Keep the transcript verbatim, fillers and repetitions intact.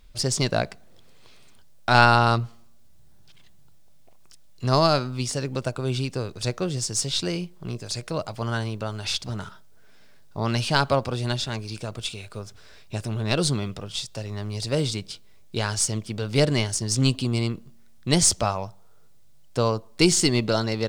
Přesně tak. A no a výsledek byl takový, že jí to řekl, že se sešli, on jí to řekl a ona na něj byla naštvaná. A on nechápal, proč je naštvaná, říkal, počkej, jako, já tomu nerozumím, proč tady na mě řveš, děť já jsem ti byl věrný, já jsem s nikým jiným nespal. To ty jsi mi byla nevěrná.